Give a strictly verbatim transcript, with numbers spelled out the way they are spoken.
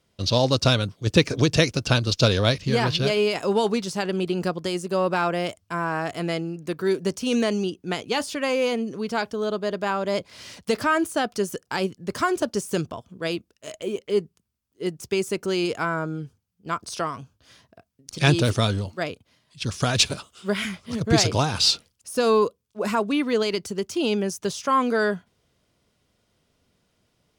all the time, and we take we take the time to study, right? Here yeah, yeah, yeah. Well, we just had a meeting a couple days ago about it, uh, and then the group, the team, then meet, met yesterday, and we talked a little bit about it. The concept is, I the concept is simple, right? It, it it's basically um, not strong, anti-fragile, be, right? You're fragile, right? Like a piece right. of glass. So how we relate it to the team is the stronger